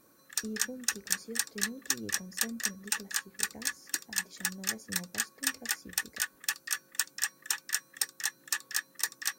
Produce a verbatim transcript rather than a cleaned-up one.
I punti così ottenuti gli consentono di classificarsi al diciannovesimo posto in classifica.